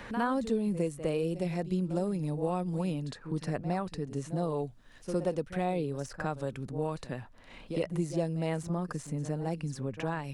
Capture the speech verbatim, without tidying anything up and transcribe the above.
Now during this day there had been blowing a warm wind, which had melted the snow, so that the prairie was covered with water, yet this young man's moccasins and leggings were dry.